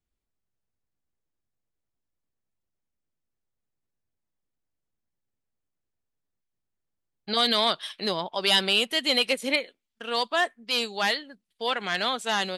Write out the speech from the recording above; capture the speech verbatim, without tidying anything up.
No, no, no, obviamente tiene que ser ropa de igual forma, ¿no? O sea, no